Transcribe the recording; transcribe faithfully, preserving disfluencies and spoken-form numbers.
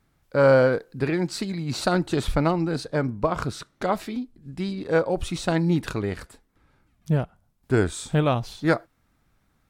Uh, Drincili, Sanchez, Fernandes en Bages Caffi, die uh, opties zijn niet gelicht. Ja. Dus. Helaas. Ja.